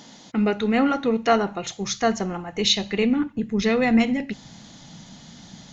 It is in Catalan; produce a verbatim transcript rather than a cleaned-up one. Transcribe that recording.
Embatumeu la tortada pels costats amb la mateixa crema i poseu-hi ametlla picada.